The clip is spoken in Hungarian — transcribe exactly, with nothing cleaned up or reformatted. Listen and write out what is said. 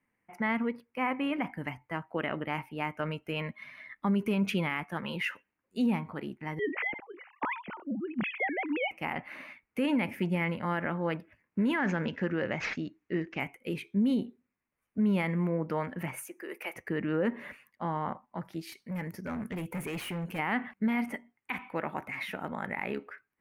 már, hogy kb. Lekövette a koreográfiát, amit én, amit én csináltam, és ilyenkor így le kell tényleg figyelni arra, hogy mi az, ami körülveszi őket, és mi milyen módon vesszük őket körül a, a kis, nem tudom, létezésünkkel, mert ekkora hatással van rájuk.